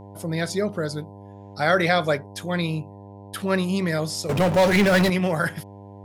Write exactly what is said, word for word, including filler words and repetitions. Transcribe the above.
from the S E O president, I already have like twenty, twenty emails, so don't bother emailing anymore.